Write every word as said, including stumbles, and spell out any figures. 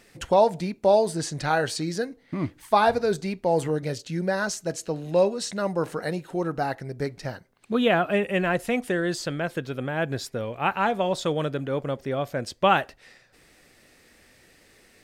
twelve deep balls this entire season. Hmm. Five of those deep balls were against UMass. That's the lowest number for any quarterback in the Big Ten. Well, yeah, and, and I think there is some method to the madness, though. I, I've also wanted them to open up the offense, but